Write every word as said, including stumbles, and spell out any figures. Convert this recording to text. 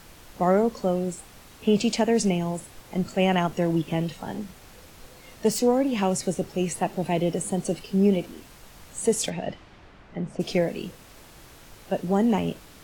borrow clothes, paint each other's nails, and plan out their weekend fun. The sorority house was a place that provided a sense of community, sisterhood, and security. But one night,